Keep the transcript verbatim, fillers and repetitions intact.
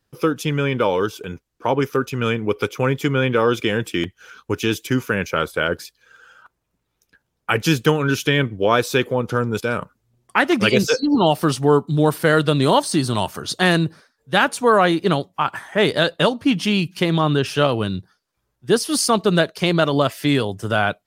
thirteen million dollars and probably thirteen million dollars with the twenty-two million dollars guaranteed, which is two franchise tags. I just don't understand why Saquon turned this down. I think like the in-season offers were more fair than the off-season offers. And that's where I, you know, I, hey, L P G came on this show, and this was something that came out of left field that